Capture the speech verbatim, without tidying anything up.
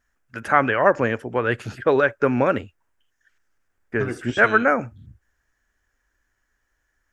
the time they are playing football, they can collect the money. Because you never know.